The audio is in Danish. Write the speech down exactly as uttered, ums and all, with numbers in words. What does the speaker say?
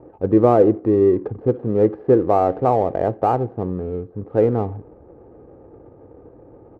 Og det var et øh, koncept, som jeg ikke selv var klar over, da jeg startede som, øh, som træner.